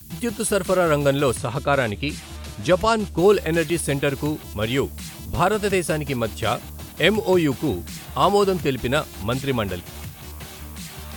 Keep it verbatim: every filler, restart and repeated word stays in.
విద్యుత్ సరఫరా రంగంలో సహకారానికి జపాన్ కోల్ ఎనర్జీ సెంటర్కు మరియు భారతదేశానికి మధ్య ఎంఓయూకు ఆమోదం తెలిపిన మంత్రిమండలి